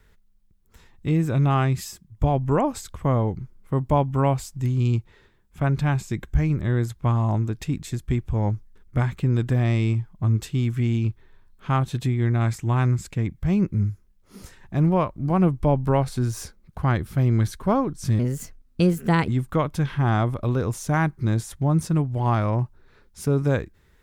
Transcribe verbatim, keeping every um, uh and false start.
is a nice Bob Ross quote. For Bob Ross, the fantastic painter as well, that teaches people back in the day on T V how to do your nice landscape painting. And what one of Bob Ross's quite famous quotes is, is that you've got to have a little sadness once in a while so that